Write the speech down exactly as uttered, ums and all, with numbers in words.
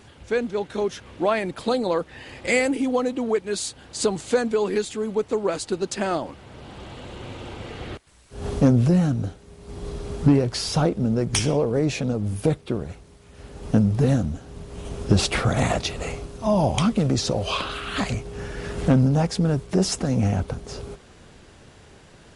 Fenville coach Ryan Klingler, and he wanted to witness some Fenville history with the rest of the town. And then the excitement, the exhilaration of victory, and then this tragedy. Oh, how can it be so high? And the next minute this thing happens.